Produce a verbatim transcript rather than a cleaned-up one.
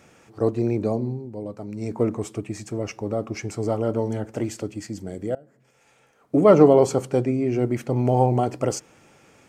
Rodinný dom, bola tam niekoľko stotisícová škoda, tuším som zahľadol nejak tristo tisíc v médiách. Uvažovalo sa vtedy, že by v tom mohol mať prst.